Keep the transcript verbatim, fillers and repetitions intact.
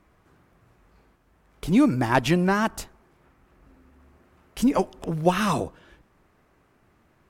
Can you imagine that? Can you, oh, wow.